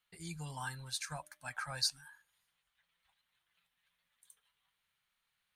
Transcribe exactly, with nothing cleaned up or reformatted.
The Eagle line was dropped by Chrysler.